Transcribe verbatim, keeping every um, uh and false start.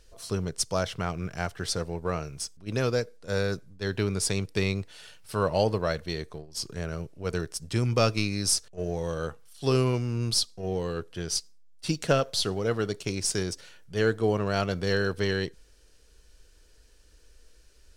flume at Splash Mountain after several runs. We know that uh, they're doing the same thing for all the ride vehicles, you know, whether it's Doom Buggies or flumes or just teacups or whatever the case is. They're going around and they're very